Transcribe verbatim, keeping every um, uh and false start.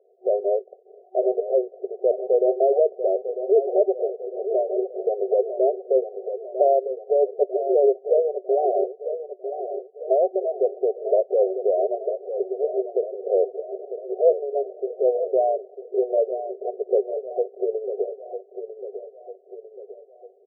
show notes, and in the page for this episode on my website. Here's another thing you can find listed on the website. So, um, there's a video of Jane Brown. I often end up talking about Jane Brown, and that's a really interesting person. You heard me mention Jane Brown in my recent conversation with Chris Williams.